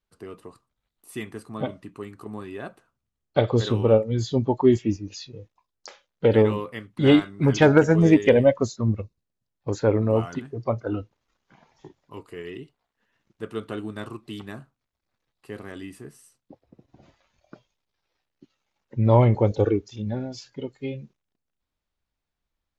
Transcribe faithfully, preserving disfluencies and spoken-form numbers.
de otro, sientes como A- algún tipo de incomodidad, pero, Acostumbrarme es un poco difícil, sí. Pero, pero en y plan muchas algún veces tipo ni siquiera me de, acostumbro a usar un nuevo tipo vale, de pantalón. ok, de pronto alguna rutina que realices. No, en cuanto a rutinas, creo que